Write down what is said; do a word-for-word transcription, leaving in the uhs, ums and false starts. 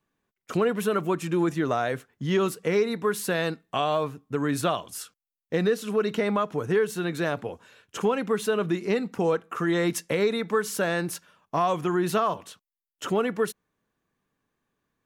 twenty percent of what you do with your life yields eighty percent of the results. And this is what he came up with. Here's an example. twenty percent of the input creates eighty percent of the result. twenty percent